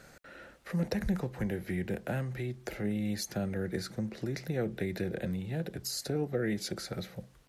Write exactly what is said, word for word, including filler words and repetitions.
From a technical point of view, the M P three standard is completely outdated, and yet it's still very successful.